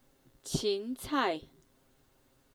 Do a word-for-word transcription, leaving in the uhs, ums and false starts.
芹菜